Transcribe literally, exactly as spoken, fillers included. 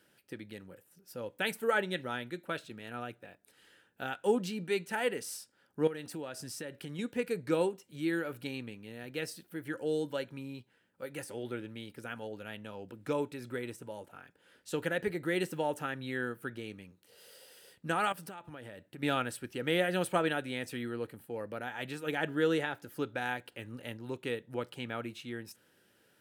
to begin with. So thanks for writing in, Ryan. Good question, man. I like that. Uh, O G Big Titus wrote into us and said, can you pick a GOAT year of gaming? And I guess if you're old like me, or I guess older than me because I'm old and I know, but GOAT is greatest of all time. So can I pick a greatest of all time year for gaming? Not off the top of my head, to be honest with you. Maybe I know it's probably not the answer you were looking for, but I, I just like I'd really have to flip back and and look at what came out each year. And